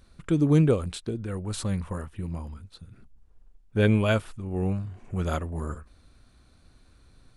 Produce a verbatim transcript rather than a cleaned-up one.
to the window and stood there whistling for a few moments, and then left the room without a word.